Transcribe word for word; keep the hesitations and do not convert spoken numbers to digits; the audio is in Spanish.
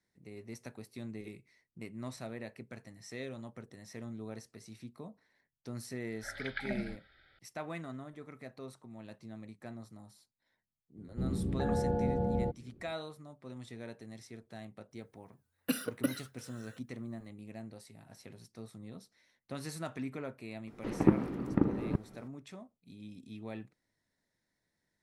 de, de esta cuestión de, de no saber a qué pertenecer o no pertenecer a un lugar específico. Entonces, creo que está bueno, ¿no? Yo creo que a todos como latinoamericanos nos, no no nos podemos sentir identificados, ¿no? Podemos llegar a tener cierta empatía por, porque muchas personas de aquí terminan emigrando hacia, hacia los Estados Unidos. Entonces, es una película que a mi parecer les puede gustar mucho y igual